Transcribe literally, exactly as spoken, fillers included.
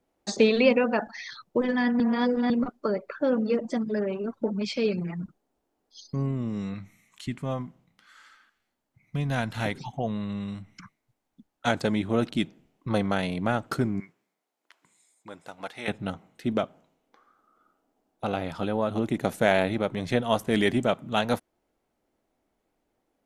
ซีเรียสว่าแบบเวลามีงานอะไรมาเปิดเพิ่มเยอะจังเลยก็คงไม่ใช่อย่างนั้นอืมคิดว่าไม่นานไทยก็คงอาจจะมีธุรกิจใหม่ๆมากขึ้นเหมือนต่างประเทศเนอะที่แบบอะไรเขาเรียกว่าธุรกิจกาแฟที่แบบอย่างเช่นออสเตรเลียที่แบบร้านกาแฟ